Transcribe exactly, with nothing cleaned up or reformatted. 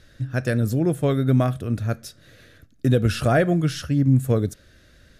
hat ja eine Solo-Folge gemacht und hat in der Beschreibung geschrieben, Folge